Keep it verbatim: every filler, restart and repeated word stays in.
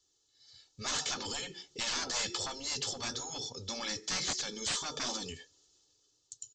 Marc Abru est un des premiers troubadours dont les textes nous soient parvenus.